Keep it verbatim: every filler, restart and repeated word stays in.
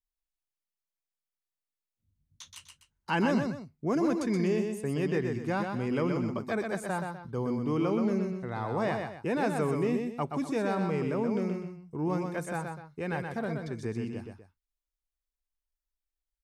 A nan, wani mutum ne sanye da riga mai launin baƙar ƙasa da wando launin rawaya, yana zaune a kujera mai launin ruwan ƙasa yana karanta jarida.